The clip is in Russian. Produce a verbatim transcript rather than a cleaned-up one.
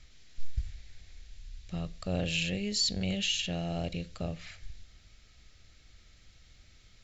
покажи смешариков